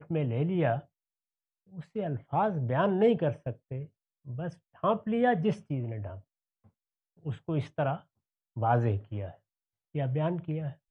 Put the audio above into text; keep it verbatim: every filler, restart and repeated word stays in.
में ले लिया, उसे अल्फाज बयान नहीं कर सकते, बस ढांप लिया जिस चीज़ ने ढांप, उसको इस तरह वाज़ेह किया है या बयान किया है।